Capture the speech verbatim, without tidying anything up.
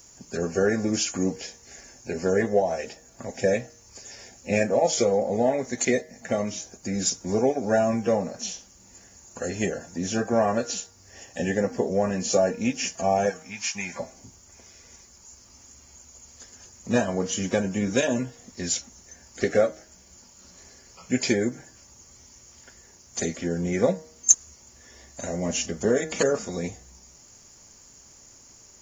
They're very loose grouped. They're very wide, okay? And also, along with the kit comes these little round donuts right here. These are grommets, and you're going to put one inside each eye of each needle. Now, what you're going to do then is pick up your tube, take your needle, and I want you to very carefully